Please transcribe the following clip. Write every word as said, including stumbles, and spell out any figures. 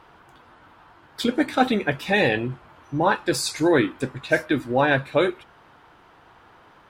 Clipper cutting a can might destroy the protective wire coat.